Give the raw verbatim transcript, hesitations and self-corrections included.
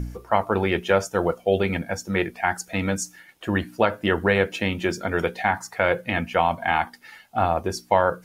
to properly adjust their withholding and estimated tax payments to reflect the array of changes under the Tax Cut and Job Act. Uh, this far